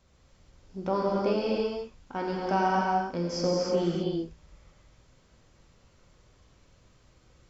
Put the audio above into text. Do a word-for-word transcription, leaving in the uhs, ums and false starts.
Dante, Anika, and Sophie.